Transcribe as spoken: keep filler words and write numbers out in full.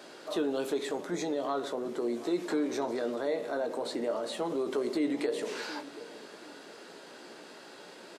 Une réflexion plus générale sur l'autorité que j'en viendrai à la considération de l'autorité éducation.